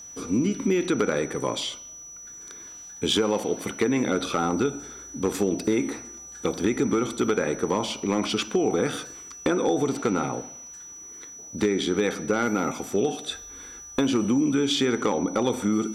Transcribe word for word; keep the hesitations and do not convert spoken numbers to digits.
niet meer te bereiken was. Zelf op verkenning uitgaande bevond ik dat Wickenburg te bereiken was langs de spoorweg en over het kanaal. Deze weg daarna gevolgd en zodoende circa om elf uur